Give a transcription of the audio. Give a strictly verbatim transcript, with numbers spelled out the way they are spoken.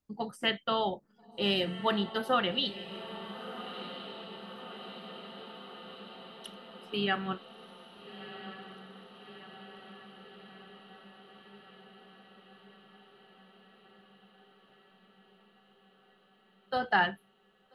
un concepto eh, bonito sobre mí. Sí, amor. Total.